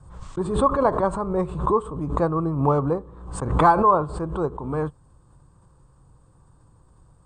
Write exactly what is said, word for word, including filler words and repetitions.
Precisó que la Casa México se ubica en un inmueble cercano al centro de comercio